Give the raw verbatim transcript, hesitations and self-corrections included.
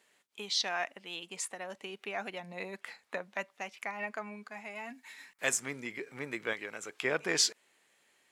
És a régi sztereotípia, hogy a nők többet pletykálnak a munkahelyen. Ez mindig, mindig megjön ez a kérdés.